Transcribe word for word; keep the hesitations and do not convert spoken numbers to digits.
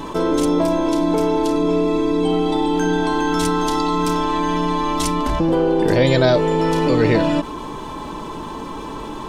You're hanging out over here.